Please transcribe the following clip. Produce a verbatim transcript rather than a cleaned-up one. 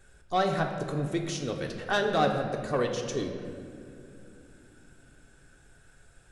I had the conviction of it, and I've had the courage too.